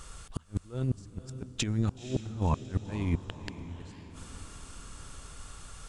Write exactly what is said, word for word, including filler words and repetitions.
I have learned that during a whole hour I raved.